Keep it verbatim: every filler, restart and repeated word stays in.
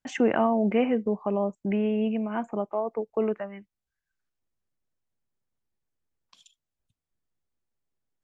مشوي اه وجاهز وخلاص، بيجي معاه سلطات وكله تمام.